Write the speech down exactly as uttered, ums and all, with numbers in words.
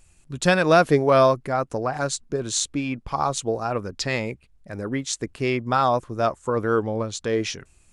Lieutenant Leffingwell got the last bit of speed possible out of the tank, and they reached the cave mouth without further molestation.